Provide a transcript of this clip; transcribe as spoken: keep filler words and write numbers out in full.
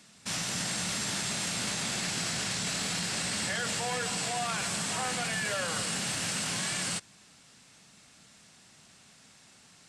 Air Force One, Terminator.